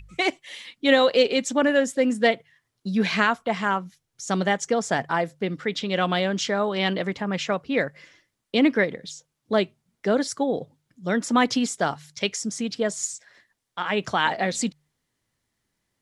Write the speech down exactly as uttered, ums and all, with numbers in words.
you know, it, it's one of those things that you have to have some of that skill set. I've been preaching it on my own show and every time I show up here. Integrators, like go to school, learn some I T stuff, take some C T S I class or C